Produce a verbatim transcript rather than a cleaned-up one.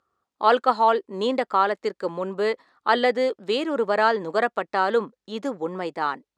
Alcohol நீண்ட காலத்திற்கு முன்பு அல்லது வேறொருவரால் நுகரப்பட்டாலும் இது உண்மைதான்.